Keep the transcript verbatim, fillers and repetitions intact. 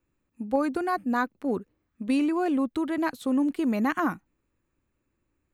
ᱵᱚᱭᱫᱚᱱᱟᱛᱷ ᱱᱟᱜᱯᱩᱨ ᱵᱤᱞᱣᱭᱟ ᱞᱩᱛᱩᱨ ᱨᱮᱱᱟᱜ ᱥᱩᱱᱩᱢ ᱠᱤ ᱢᱮᱱᱟᱜᱼᱟ?